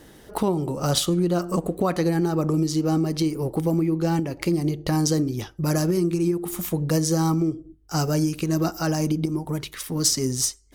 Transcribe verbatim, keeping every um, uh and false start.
Congo asuubira okukwatagana n'abaduumizi b'amagye okuva mu Uganda, Kenya ne Tanzania balabe engeri y'okufufuggazaamu abayeekera ba Allied Democratic Forces.